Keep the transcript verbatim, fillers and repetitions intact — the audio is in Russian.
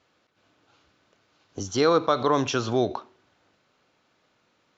сделай погромче звук